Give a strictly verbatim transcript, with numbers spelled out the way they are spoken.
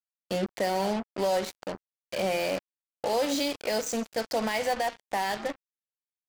Então, lógico, é, hoje eu sinto que eu tô mais adaptada